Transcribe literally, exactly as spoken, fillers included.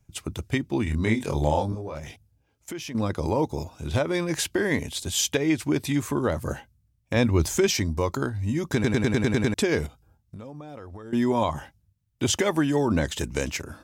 it's with the people you meet along the way. Fishing like a local is having an experience that stays with you forever. And with Fishing Booker, you can too, no matter where you are. Discover your next adventure